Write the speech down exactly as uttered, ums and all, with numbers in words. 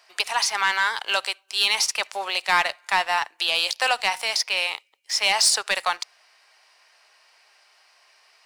empieza la semana lo que tienes que publicar cada día. Y esto lo que hace es que seas súper consciente